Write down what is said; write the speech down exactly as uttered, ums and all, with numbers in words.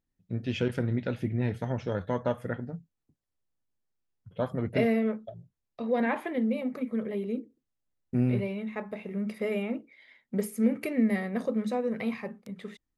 انت شايفه ان مية ألف جنيه هيفتحوا مشروع، هيفتحوا بتاع الفراخ ده؟ بتعرف انه بيتكلف؟ آه، هو انا عارفه ان المية ممكن يكونوا قليلين، امم. قليلين حبه، حلوين كفايه يعني. بس ممكن ناخد مساعده من اي حد نشوف.